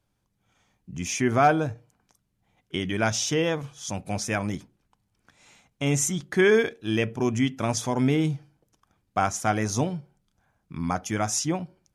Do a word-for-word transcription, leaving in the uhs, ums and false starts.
Du cheval et de la chèvre sont concernés, ainsi que les produits transformés par salaison, maturation,